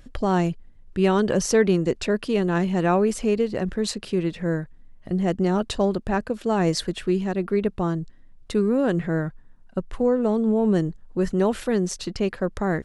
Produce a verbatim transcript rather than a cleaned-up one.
reply, beyond asserting that Turkey and I had always hated and persecuted her, and had now told a pack of lies which we had agreed upon, to ruin her, a poor lone woman with no friends to take her part.